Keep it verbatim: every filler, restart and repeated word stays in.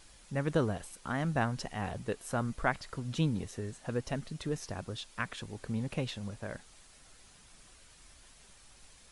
Nevertheless, I am bound to add that some practical geniuses have attempted to establish actual communication with her.